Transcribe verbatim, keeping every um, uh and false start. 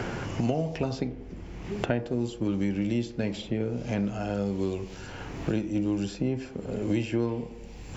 More classic titles will be released next year, and I will re it will receive uh, visual